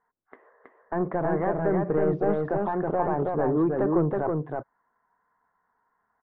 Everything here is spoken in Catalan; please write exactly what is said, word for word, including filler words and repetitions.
Encarregat d'empreses que fan treballs de lluita contra